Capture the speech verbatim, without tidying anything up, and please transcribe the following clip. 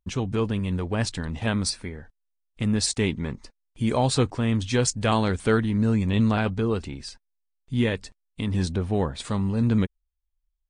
building in the Western Hemisphere. In the statement, he also claims just thirty million dollars in liabilities. Yet, in his divorce from Linda